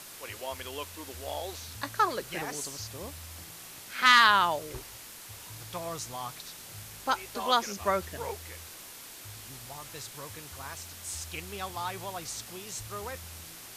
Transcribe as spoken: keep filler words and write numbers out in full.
What, do you want me to look through the walls? I can't look yes. through the walls of a store. How? The door's locked. But the glass is broken. broken. You want this broken glass to skin me alive while I squeeze through it?